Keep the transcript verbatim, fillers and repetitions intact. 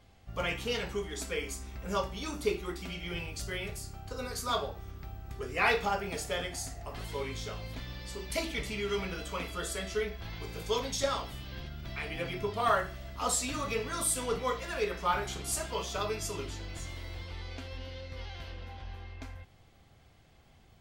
But I can improve your space and help you take your T V viewing experience to the next level with the eye-popping aesthetics of the floating shelf. So take your T V room into the twenty-first century with the floating shelf. I'm E W Peppard. I'll see you again real soon with more innovative products from Simple Shelving Solutions.